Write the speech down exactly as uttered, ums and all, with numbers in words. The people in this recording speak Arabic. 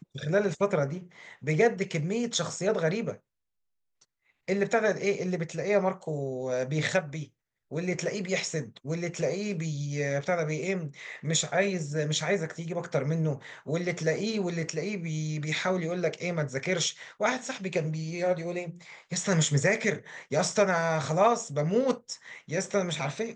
في خلال الفترة دي بجد كمية شخصيات غريبة. اللي ابتدت ايه، اللي بتلاقيه ماركو بيخبي، واللي تلاقيه بيحسد، واللي تلاقيه بي ابتدى بي ايه، مش عايز مش عايزك تجيب اكتر منه، واللي تلاقيه واللي تلاقيه بي بيحاول يقول لك ايه ما تذاكرش. واحد صاحبي كان بيقعد يقول ايه، يا اسطى انا مش مذاكر، يا اسطى انا خلاص بموت، يا اسطى أنا مش عارف ايه.